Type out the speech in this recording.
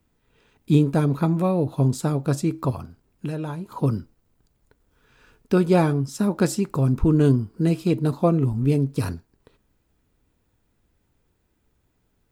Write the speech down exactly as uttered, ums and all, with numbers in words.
อิงตามคำเว้าของชาวกสิกรและหลายคนตัวอย่างชาวกสิกรผู้หนึ่งในเขตนครหลวงเวียงจันทน์